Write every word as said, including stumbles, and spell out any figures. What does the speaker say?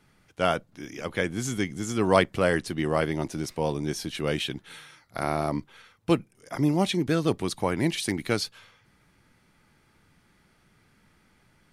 that, okay, this is the this is the right player to be arriving onto this ball in this situation. Um, but, I mean, watching the build-up was quite interesting because